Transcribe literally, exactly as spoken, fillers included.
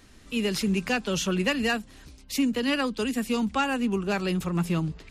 y del sindicato Solidaridad sin tener autorización para divulgar la información.